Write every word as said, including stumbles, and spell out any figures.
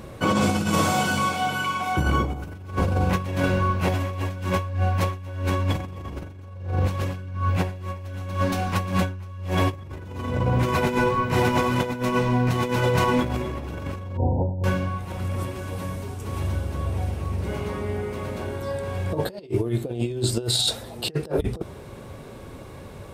Okay, we're going to use this kit that we put